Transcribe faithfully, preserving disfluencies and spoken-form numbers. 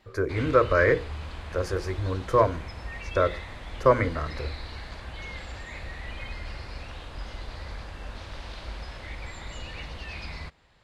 ihm dabei, dass er sich nun Tom statt Tommy nannte.